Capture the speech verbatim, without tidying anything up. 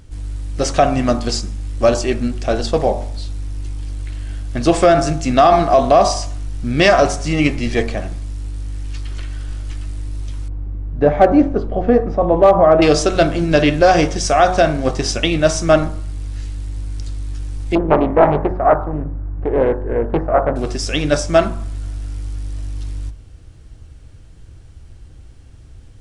Das kann niemand wissen, weil es eben Teil des Verborgenen ist. Insofern sind die Namen Allahs mehr als diejenigen, die wir kennen. Der Hadith des Propheten sallallahu alaihi wasallam, Inna lillahi tis'atan wa tis'in asman, Inna lillahi tis'atan wa tis'in asman,